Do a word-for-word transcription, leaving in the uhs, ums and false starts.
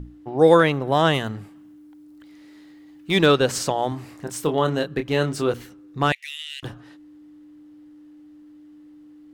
roaring lion. You know this psalm. It's the one that begins with, "My God,